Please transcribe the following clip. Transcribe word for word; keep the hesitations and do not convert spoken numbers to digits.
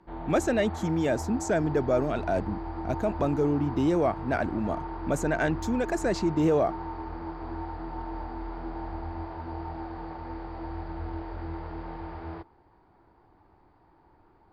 Masanan kimiyya sun sami dabarun al'adu a kan ɓangarori da yawa na al'umma, masana'antu na ƙasashe da yawa.